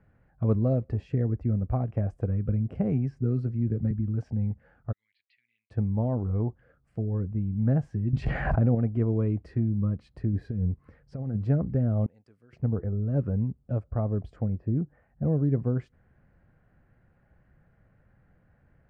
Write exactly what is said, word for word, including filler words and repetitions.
I would love to share with you on the podcast today, but in case those of you that may be listening are going to tune in tomorrow for the message, I don't want to give away too much too soon. So I want to jump down into verse number eleven of Proverbs twenty-two, and I want to read a verse.